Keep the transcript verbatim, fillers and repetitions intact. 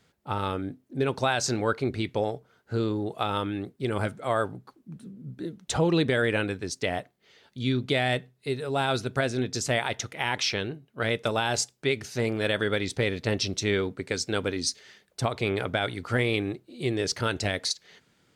um, middle class and working people who, um, you know, have are totally buried under this debt. You get, it allows the president to say, I took action, right? The last big thing that everybody's paid attention to, because nobody's talking about Ukraine in this context,